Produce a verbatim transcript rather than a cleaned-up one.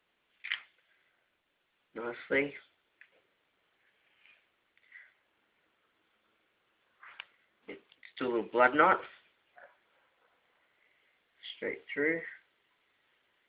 nicely. Just do a little blood knot straight through.